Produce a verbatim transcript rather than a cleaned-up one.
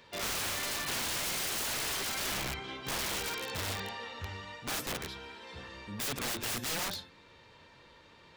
Dentro de tres días